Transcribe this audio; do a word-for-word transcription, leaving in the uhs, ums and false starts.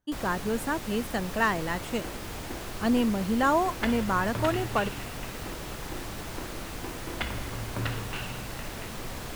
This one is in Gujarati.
કાર્યો સાથે સંકળાયેલા છે અને મહિલાઓ અને બાળકોને પડ